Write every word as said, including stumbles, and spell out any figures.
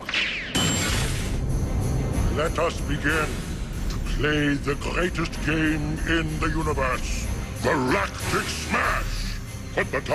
Let us begin to play the greatest game in the universe, Galactic Smash! Put the